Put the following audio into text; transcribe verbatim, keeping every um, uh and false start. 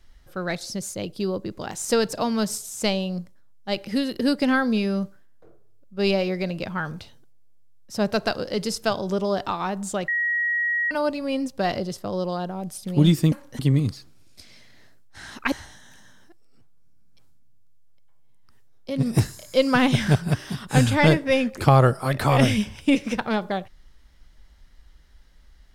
for righteousness' sake, you will be blessed. So it's almost saying, like, who who can harm you, but yeah, you're going to get harmed. So I thought that it just felt a little at odds. Like, I don't know what he means, but it just felt a little at odds to me. What do you think he means? I, in in my, I'm trying to think. Caught her. I caught her. You got me off guard.